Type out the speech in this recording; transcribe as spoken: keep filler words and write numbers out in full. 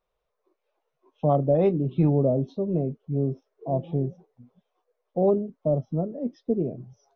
For the end, he would also make use of his own personal experience.